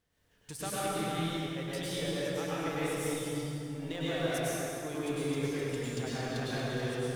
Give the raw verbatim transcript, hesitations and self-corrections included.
To some degree, a teacher is unfairly never is going to be able to